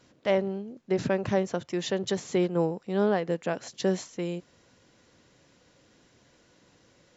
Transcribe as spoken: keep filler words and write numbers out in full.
ten different kinds of tuition, just say no. You know, like the drugs, just say